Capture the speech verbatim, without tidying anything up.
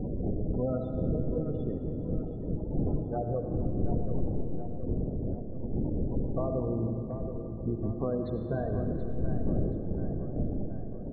Father, we give you praise and thanks